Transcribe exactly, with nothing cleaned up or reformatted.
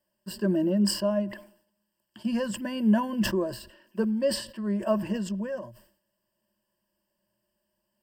wisdom and insight. He has made known to us the mystery of his will.